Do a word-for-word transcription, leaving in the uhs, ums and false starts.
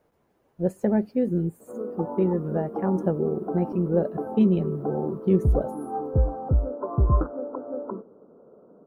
The Syracusans completed their counter-wall, making the Athenian wall useless.